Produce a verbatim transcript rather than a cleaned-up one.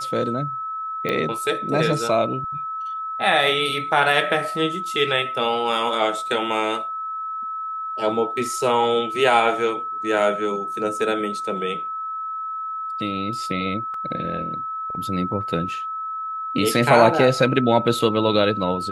férias, né? Com É certeza. necessário. É, e, e Pará é pertinho de ti, né? Então eu, eu acho que é uma, é uma opção viável, viável financeiramente também. Sim, sim. É, isso é importante. E E, sem falar que é cara. sempre bom a pessoa ver lugares novos.